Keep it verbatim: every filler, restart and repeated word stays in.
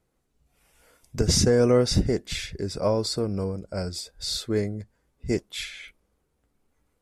The sailor's hitch is also known as swing hitch.